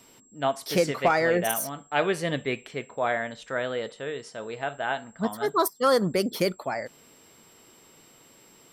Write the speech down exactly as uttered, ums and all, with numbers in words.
Not specifically kid choirs. That one. I was in a big kid choir in Australia too, so we have that in common. What's with Australian big kid choir?